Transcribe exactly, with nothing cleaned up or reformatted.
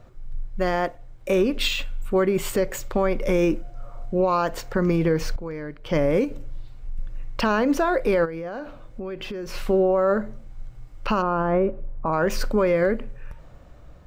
that H, forty-six point eight watts per meter squared K, times our area, which is four pi r squared,